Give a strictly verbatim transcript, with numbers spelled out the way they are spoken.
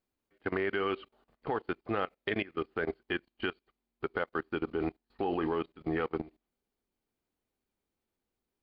tomatoes. Of course, it's not any of those things. It's just the peppers that have been slowly roasted in the oven.